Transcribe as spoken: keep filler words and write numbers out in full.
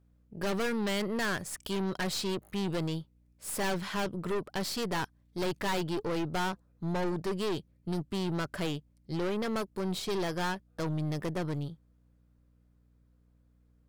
ꯒꯚꯔꯟꯃꯦꯟꯠꯅ scheme ꯑꯁꯤ ꯄꯤꯕꯅꯤ꯫ Self help group ꯑꯁꯤꯗ ꯂꯩꯀꯥꯏꯒꯤ ꯑꯣꯏꯕ ꯃꯧꯗꯒꯤ ꯅꯨꯄꯤ ꯃꯈꯩ ꯂꯣꯏꯅꯃꯛ ꯄꯨꯟꯁꯤꯜꯂꯒ ꯇꯧꯃꯤꯟꯅꯒꯗꯕꯅꯤ꯫